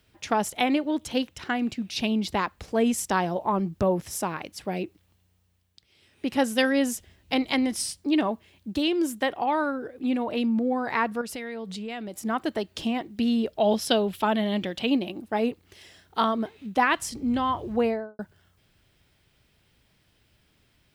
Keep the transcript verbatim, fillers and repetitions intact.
trust, and it will take time to change that play style on both sides, right? Because there is, and, and it's, you know, games that are, you know, a more adversarial G M, it's not that they can't be also fun and entertaining, right? Um, that's not where